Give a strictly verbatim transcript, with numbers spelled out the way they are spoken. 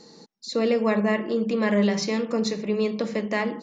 Suele guardar íntima relación con sufrimiento fetal